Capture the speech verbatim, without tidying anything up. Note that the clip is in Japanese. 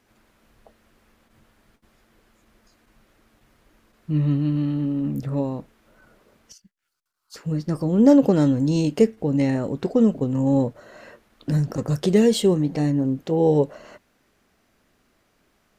うーん、いや、そうです。なんか女の子なのに結構ね、男の子のなんかガキ大将みたいなのと、